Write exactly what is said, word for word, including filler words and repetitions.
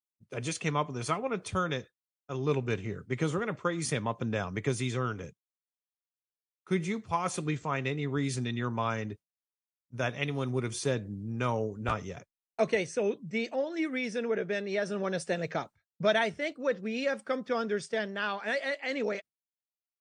I just came up with this. I want to turn it a little bit here because we're going to praise him up and down because he's earned it. Could you possibly find any reason in your mind that anyone would have said, no, not yet? Okay, so the only reason would have been he hasn't won a Stanley Cup. But I think what we have come to understand now, anyway,